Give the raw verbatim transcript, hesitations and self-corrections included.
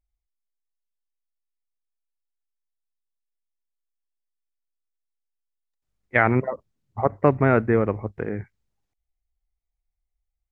يعني انا بحطها بميه قد ايه ولا بحط ايه؟